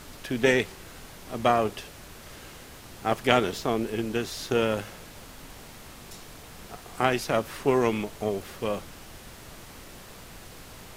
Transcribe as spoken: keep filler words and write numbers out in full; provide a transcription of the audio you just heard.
today about Afghanistan in this uh, I S A F forum of uh,